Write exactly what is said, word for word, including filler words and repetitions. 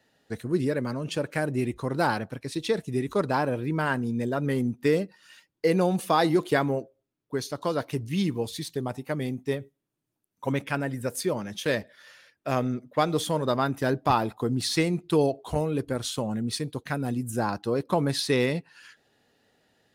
che vuoi dire, ma non cercare di ricordare, perché se cerchi di ricordare rimani nella mente e non fai, io chiamo questa cosa che vivo sistematicamente come canalizzazione, cioè um, quando sono davanti al palco e mi sento con le persone, mi sento canalizzato, è come se